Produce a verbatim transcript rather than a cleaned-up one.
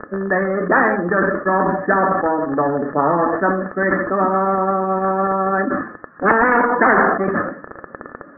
They dangled drops upon the foursome quick line. Oh,